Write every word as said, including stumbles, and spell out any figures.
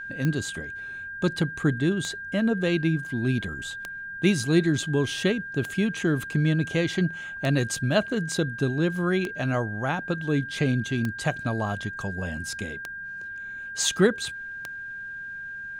industry, but to produce innovative leaders. These leaders will shape the future of communication and its methods of delivery in a rapidly changing technological landscape. Scripps